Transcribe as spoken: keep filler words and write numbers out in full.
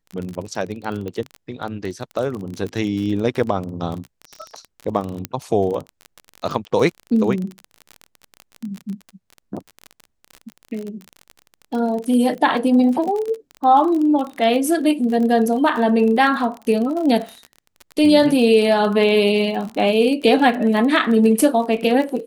mình vẫn xài tiếng Anh là chính. Tiếng Anh thì sắp tới là mình sẽ thi lấy cái bằng uh, cái bằng TOEFL á. À, không, TOEIC, Ừ. TOEIC. Ok. Ờ, thì hiện tại thì mình cũng có một cái dự định gần gần giống bạn là mình đang học tiếng Nhật. Tuy Ừ. nhiên thì ờ, về cái kế hoạch ngắn hạn thì mình chưa có cái kế hoạch cụ